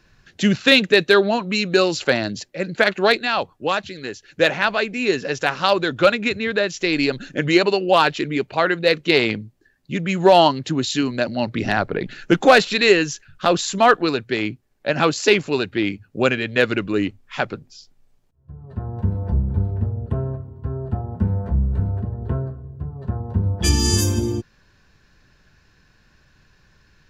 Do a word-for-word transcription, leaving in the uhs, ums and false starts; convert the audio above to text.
to think that there won't be Bills fans, and in fact, right now, watching this, that have ideas as to how they're going to get near that stadium and be able to watch and be a part of that game, you'd be wrong to assume that won't be happening. The question is, how smart will it be, and how safe will it be when it inevitably happens?